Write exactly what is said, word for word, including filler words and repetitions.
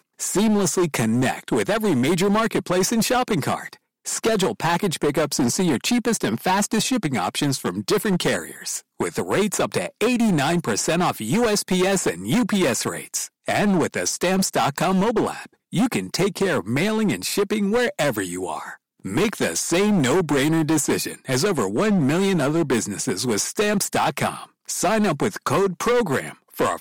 Seamlessly connect with every major marketplace and shopping cart. Schedule package pickups and see your cheapest and fastest shipping options from different carriers, with rates up to eighty-nine percent off U S P S and U P S rates. And with the Stamps dot com mobile app, you can take care of mailing and shipping wherever you are. Make the same no-brainer decision as over one million other businesses with Stamps dot com. Sign up with code PROGRAM for a